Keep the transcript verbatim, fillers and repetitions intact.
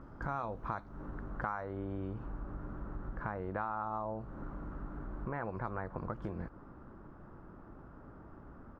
ข้าวผัดไก่ไข่ดาวแม่ผมทำอะไรผมก็กินนะ